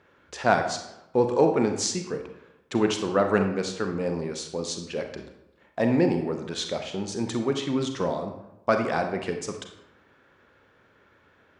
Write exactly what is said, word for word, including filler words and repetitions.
Texts, both open and secret, to which the Reverend Mister Manlius was subjected, and many were the discussions into which he was drawn by the advocates of